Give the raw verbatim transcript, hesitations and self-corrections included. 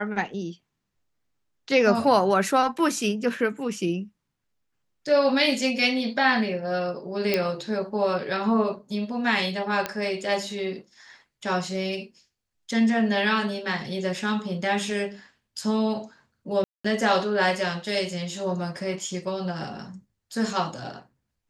满意。这个货我说不行就是不行。对，我们已经给你办理了无理由退货，然后您不满意的话，可以再去找寻真正能让你满意的商品。但是从我们的角度来讲，这已经是我们可以提供的最好的